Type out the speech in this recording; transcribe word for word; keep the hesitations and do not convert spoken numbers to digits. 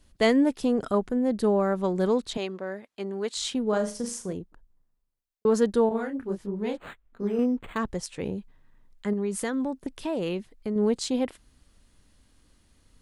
Then the king opened the door of a little chamber in which she was to sleep. It was adorned with rich green tapestry, and resembled the cave in which she had